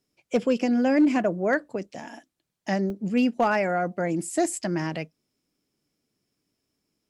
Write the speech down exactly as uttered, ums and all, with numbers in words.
If we can learn how to work with that and rewire our brain systematically,